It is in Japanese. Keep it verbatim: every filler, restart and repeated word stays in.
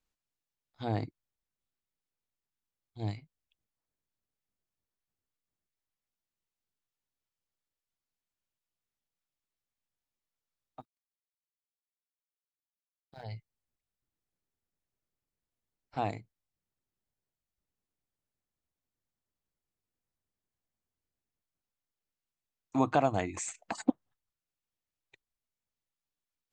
はい。はい。あ、はい。はい。わからないです。